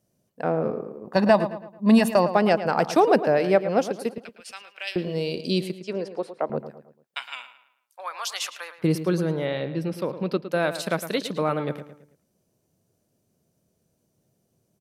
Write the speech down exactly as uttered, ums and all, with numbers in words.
Когда вот мне стало понятно, о чем это, я поняла, что это такой самый правильный и эффективный способ работы. Ой, можно еще про переиспользование бизнесовых? Мы тут да, вчера встреча была, она мне